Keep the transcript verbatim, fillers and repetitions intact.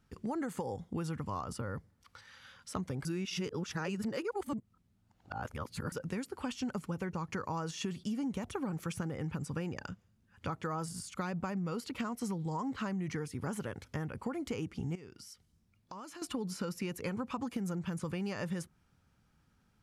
wonderful Wizard of Oz or something. There's the question of whether Doctor Oz should even get to run for Senate in Pennsylvania. Doctor Oz is described by most accounts as a longtime New Jersey resident, and according to A P News, Oz has told associates and Republicans in Pennsylvania of his